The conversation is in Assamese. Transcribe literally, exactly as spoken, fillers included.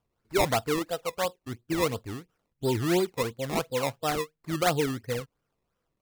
এতিয়া বাতৰি কাকতত উত্তীৰ্ণতো পঢ়ুৱৈ কল্পনাৰ পৰশ পাই কিবা হৈ উঠে।